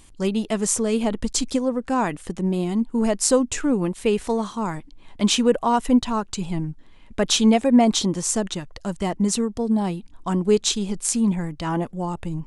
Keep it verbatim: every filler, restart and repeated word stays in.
Lady Eversley had a particular regard for the man who had so true and faithful a heart, and she would often talk to him, but she never mentioned the subject of that miserable night on which he had seen her down at Wapping.